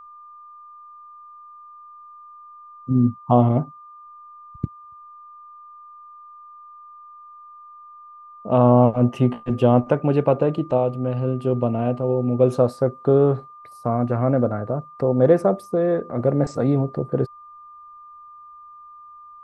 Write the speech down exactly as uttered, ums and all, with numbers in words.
हम्म, हाँ हाँ। आ, ठीक है, जहाँ तक मुझे पता है कि ताजमहल जो बनाया था वो मुगल शासक शाहजहां ने बनाया था, तो मेरे हिसाब से अगर मैं सही हूँ तो फिर